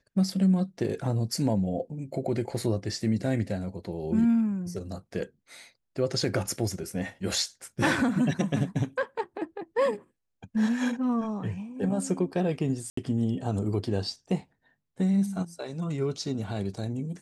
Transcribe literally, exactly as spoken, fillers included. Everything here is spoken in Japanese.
まあ、それもあって、あの、妻も、ここで子育てしてみたいみたいなことをう言うよん。うになって、で、私はガッツポーズですね。よしっつってなるほど。へえで、まあ、そこえ。から現実的に、あの、動き出して、で、3うん。歳の幼稚園に入るタイミングで、